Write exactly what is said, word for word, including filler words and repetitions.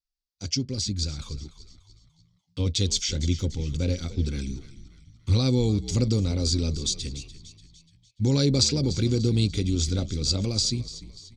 a čupla si k záchodu. Otec však vykopol dvere a udrel ju. Hlavou tvrdo narazila do steny. Bola iba slabo pri vedomí, keď ju zdrapil za vlasy